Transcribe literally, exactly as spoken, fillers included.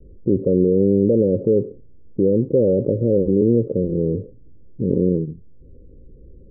y también, bueno, eso siempre va a pasar lo mismo con... Eh,